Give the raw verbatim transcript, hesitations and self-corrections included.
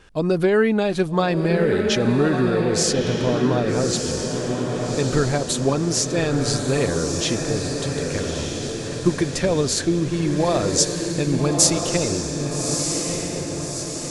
On the very night of my marriage, a murderer was set upon my husband, and perhaps one stands there," and she pointed to Decameron, "who could tell us who he was and whence he came."